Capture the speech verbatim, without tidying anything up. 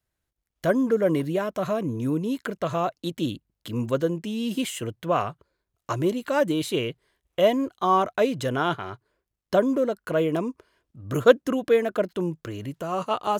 तण्डुलनिर्यातः न्यूनीकृतः इति किंवदन्तीः श्रुत्वा अमेरिकादेशे एन् आर् ऐ जनाः तण्डुलक्रयणं बृहद्रूपेण कर्तुं प्रेरिताः आसन्।